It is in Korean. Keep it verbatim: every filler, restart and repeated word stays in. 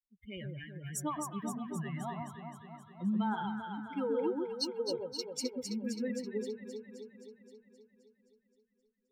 옆에 연락이 와서 이런 거예요. 엄마, 학교 지금 직책 등급을 적어줘.